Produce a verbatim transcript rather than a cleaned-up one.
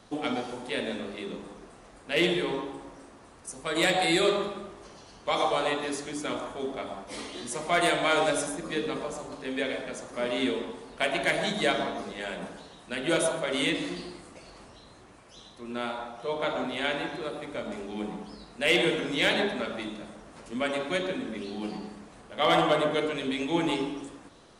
amepokea neno hilo. Na hivyo safari yake yote mpaka Bwana Yesu Kristo anafufuka ni safari ambayo na sisi pia tunapaswa kutembea katika safari hiyo katika hija hapa duniani. Najua safari yetu tunatoka duniani tunafika mbinguni. Na hivyo duniani tunapita. Nyumbani kwetu ni mbinguni. Na kama nyumbani kwetu ni mbinguni,